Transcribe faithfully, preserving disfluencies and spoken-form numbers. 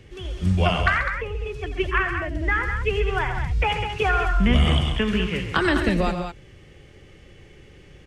Wow. I think it should be on the nasty list. Thank you. Message deleted. I'm just going to go out.